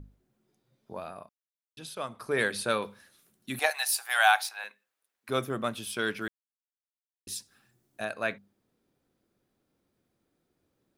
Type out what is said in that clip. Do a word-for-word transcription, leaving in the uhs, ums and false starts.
Wow. Just so I'm clear, so you get in this severe accident, go through a bunch of surgeries at like